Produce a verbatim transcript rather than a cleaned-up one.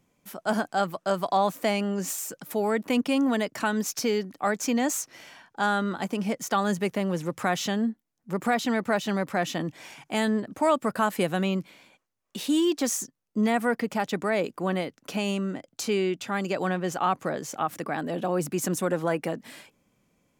of of all things forward thinking when it comes to artsiness. Um, I think Stalin's big thing was repression, repression, repression, repression. And poor old Prokofiev, I mean, he just never could catch a break when it came to trying to get one of his operas off the ground. There'd always be some sort of like a